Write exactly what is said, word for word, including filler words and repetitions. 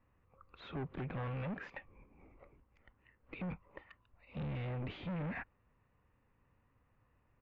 So click on next. Okay, and here